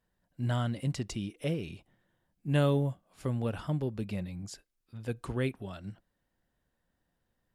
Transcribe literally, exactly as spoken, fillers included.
non-entity A, know from what humble beginnings the Great One